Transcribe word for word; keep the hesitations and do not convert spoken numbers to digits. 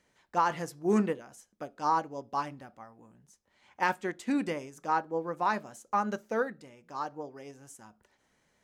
God has wounded us, but God will bind up our wounds. After two days, God will revive us. On the third day, God will raise us up.